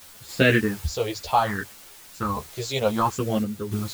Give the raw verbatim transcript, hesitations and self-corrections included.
sedative, so he's tired. So, because, you know, you also want him to lose